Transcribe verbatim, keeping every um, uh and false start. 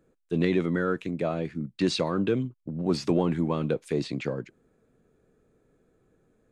The Native American guy who disarmed him was the one who wound up facing charges.